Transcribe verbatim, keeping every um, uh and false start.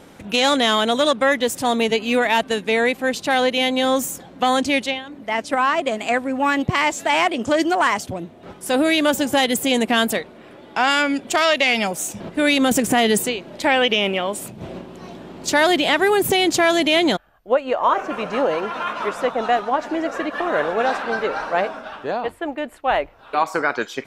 Gail now, and a little bird just told me that you were at the very first Charlie Daniels Volunteer Jam. That's right, and everyone past that, including the last one. So who are you most excited to see in the concert? Um, Charlie Daniels. Who are you most excited to see? Charlie Daniels. Charlie, everyone's saying Charlie Daniels. What you ought to be doing, if you're sick in bed, watch Music City Corner. I mean, what else can you do, right? Yeah. It's some good swag. We also got to chicken